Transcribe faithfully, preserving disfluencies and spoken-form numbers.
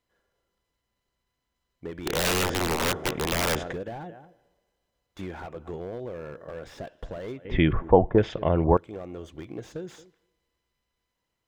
Maybe areas in your work that you're not as good at? Do you have a goal or, or a set play to focus on working on those weaknesses?